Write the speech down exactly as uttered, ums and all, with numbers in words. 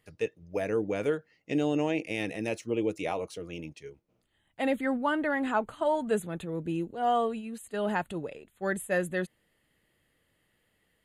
a bit wetter weather in Illinois, and, and that's really what the outlooks are leaning to. And if you're wondering how cold this winter will be, well, you still have to wait. Ford says there's